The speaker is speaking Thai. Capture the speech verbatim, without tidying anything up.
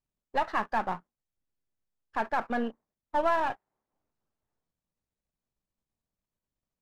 แล้วขากลับอ่ะขากลับมันเพราะว่า